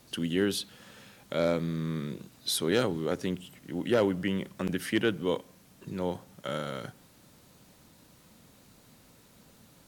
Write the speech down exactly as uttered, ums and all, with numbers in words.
two years. Um, so yeah, I think yeah we've been undefeated, but you know uh,